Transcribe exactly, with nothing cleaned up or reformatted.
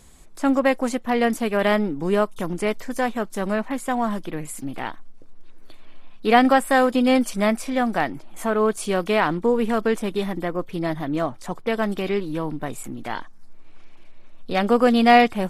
천구백구십팔 년 체결한 무역경제투자협정을 활성화하기로 했습니다. 이란과 사우디는 지난 칠 년간 서로 지역의 안보 위협을 제기한다고 비난하며 적대 관계를 이어온 바 있습니다. 양국은 이날 대화